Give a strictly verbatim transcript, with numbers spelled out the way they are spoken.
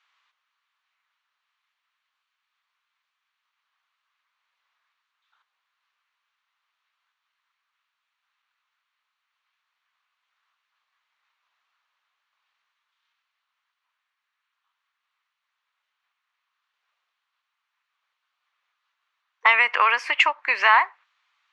Evet, orası çok güzel.